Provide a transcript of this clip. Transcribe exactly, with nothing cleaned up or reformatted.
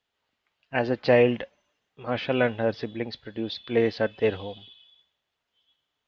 As a child, Marshall and her siblings produced plays at their home.